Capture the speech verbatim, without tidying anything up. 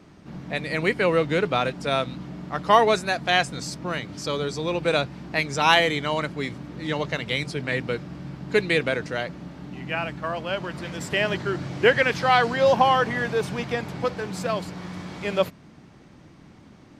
and and we feel real good about it. Um, our car wasn't that fast in the spring, so there's a little bit of anxiety knowing if we've, you know, what kind of gains we made, but couldn't be at a better track. You got it, Carl Edwards in the Stanley crew. They're going to try real hard here this weekend to put themselves in the